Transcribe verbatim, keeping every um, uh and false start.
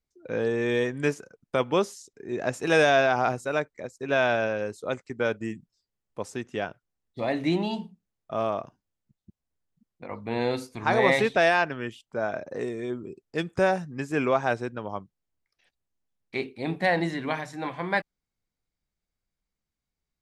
آه، نس... طب بص أسئلة. هسألك أسئلة. سؤال كده دي بسيط يعني. سؤال ديني. اه. ربنا يستر، حاجة بسيطة ماشي. يعني مش تا... آه، امتى نزل الوحي على سيدنا محمد؟ إيه امتى نزل وحي سيدنا محمد؟